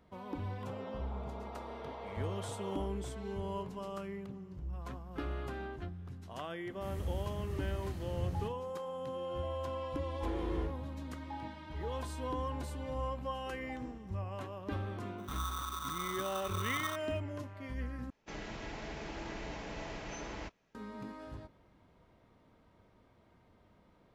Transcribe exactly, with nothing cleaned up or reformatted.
Jos on suo vailla aivan onneuvoton, jos on suo vailla ja riemukin.